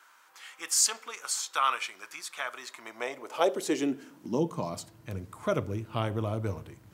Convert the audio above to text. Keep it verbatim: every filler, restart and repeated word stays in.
It's simply astonishing that these cavities can be made with high precision, low cost, and incredibly high reliability.